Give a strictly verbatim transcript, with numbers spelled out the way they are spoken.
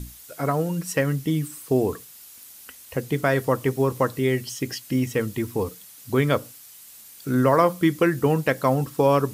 around seventy-four, thirty-five, forty-four, forty-eight, sixty, seventy-four, going up. A lot of people don't account for